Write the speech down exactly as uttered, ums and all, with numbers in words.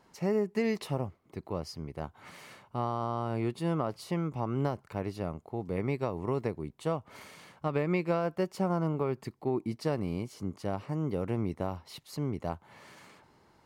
새들처럼 듣고 왔습니다. 아, 요즘 아침 밤낮 가리지 않고 매미가 울어대고 있죠? 아, 매미가 떼창하는 걸 듣고 있자니 진짜 한여름이다 싶습니다.